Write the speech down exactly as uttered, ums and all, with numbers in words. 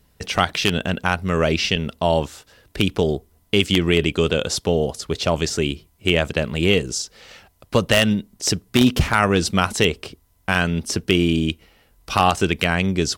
attraction and admiration of people if you're really good at a sport, which obviously he evidently is. But then to be charismatic and to be part of the gang as